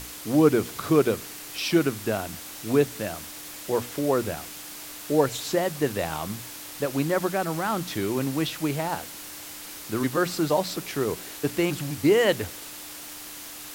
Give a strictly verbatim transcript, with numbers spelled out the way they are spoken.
would have, could have, should have done with them or for them, or said to them that we never got around to and wish we had. The reverse is also true. The things we did